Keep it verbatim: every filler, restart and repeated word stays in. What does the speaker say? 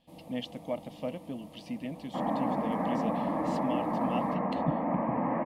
nesta quarta-feira pelo presidente executivo da empresa Smartmatic.